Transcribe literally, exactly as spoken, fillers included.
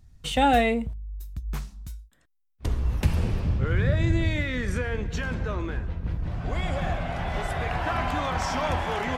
Show. Ladies and gentlemen, we have a spectacular show for you